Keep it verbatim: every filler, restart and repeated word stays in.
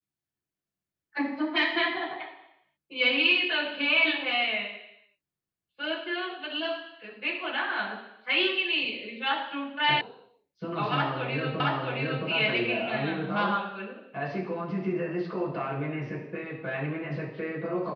यही तो खेल है। सोचो, मतलब देखो ना, सही है कि नहीं? विश्वास टूट रहा है। सुनो सुनो, बात थोड़ी मुझे तो बात थोड़ी मुझे होती पता है, चल गया, लेकिन अभी हाँ बताओ। हाँ बोलो। ऐसी कौन सी चीज है जिसको उतार भी नहीं सकते, पहन भी नहीं सकते, पर वो